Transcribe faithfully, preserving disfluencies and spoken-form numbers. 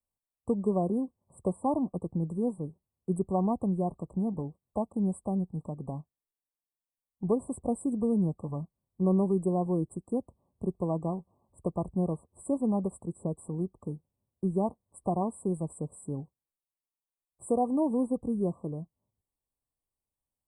Тук говорил, что шарм этот медвежий, и дипломатом яр как не был, так и не станет никогда. Больше спросить было некого, но новый деловой этикет предполагал, что партнеров все же надо встречать с улыбкой, и яр старался изо всех сил. «Все равно вы уже приехали».